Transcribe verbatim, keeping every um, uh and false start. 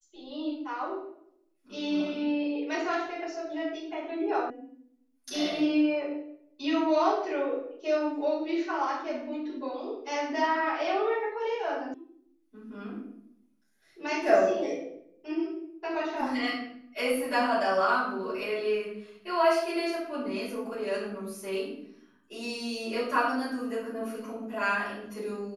sim e tal. Uhum. E... Mas eu acho que é a pessoa que já tem pé de leão. É. E, e o outro que eu ouvi falar que é muito bom é da. É uma marca coreana. Uhum. Mas Então, assim. Uhum, então pode falar. esse da Radalabo, ele, eu acho que ele é japonês ou coreano, não sei. E eu tava na dúvida quando eu fui comprar entre o